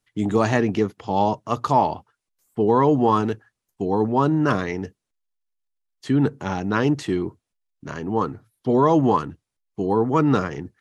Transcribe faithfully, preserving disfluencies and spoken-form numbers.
you can go ahead and give Paul a call, four oh one, four one nine, nine two nine one, four oh one, four one nine,